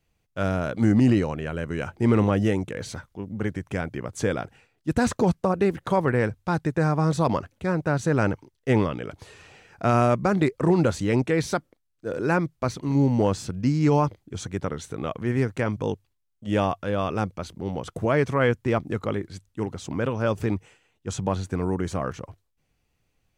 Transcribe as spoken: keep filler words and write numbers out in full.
ää, myy miljoonia levyjä nimenomaan Jenkeissä, kun britit kääntivät selän. Ja tässä kohtaa David Coverdale päätti tehdä vähän saman, kääntää selän Englannille. Ää, bändi rundas Jenkeissä, lämpäs muun muassa Dioa, jossa kitaristina Vivian Campbell, ja, ja lämpäs muun muassa Quiet Riotia, joka oli sit julkaissut Metal Healthin, jossa basistina Rudy Sarzo.